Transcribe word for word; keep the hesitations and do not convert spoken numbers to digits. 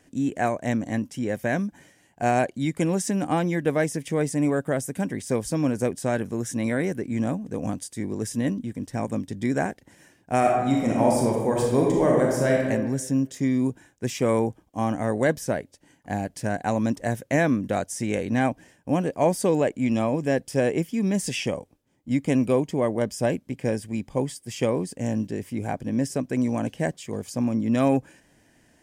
E L M N T F M. Uh, you can listen on your device of choice anywhere across the country. So if someone is outside of the listening area that you know that wants to listen in, you can tell them to do that. Uh, you can also, of course, go to our website and listen to the show on our website at uh, element f m dot c a. Now, I want to also let you know that uh, if you miss a show, you can go to our website because we post the shows, and if you happen to miss something you want to catch, or if someone you know